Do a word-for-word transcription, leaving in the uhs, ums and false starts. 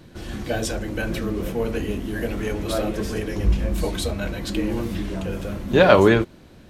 Guys having been through it before, that you're going to be able to stop the bleeding and focus on that next game and get it done? Yeah, we have